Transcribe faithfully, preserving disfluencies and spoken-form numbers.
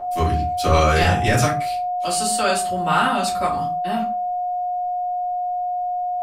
Så øh, ja. ja tak. Og så så jeg Stromare også kommer. Ja.